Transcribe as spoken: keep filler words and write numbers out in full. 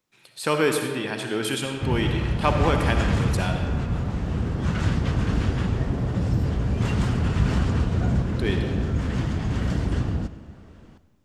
消费群体还是留学生多一点，他不会开那么多家的。对的。